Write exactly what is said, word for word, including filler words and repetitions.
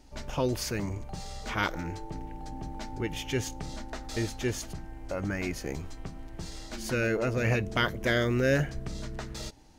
pulsing pattern, which just is just amazing. So as I head back down there,